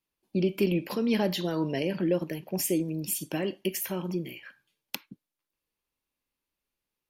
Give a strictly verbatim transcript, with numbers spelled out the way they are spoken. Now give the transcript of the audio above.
Il est élu premier adjoint au maire lors d'un conseil municipal extraordinaire.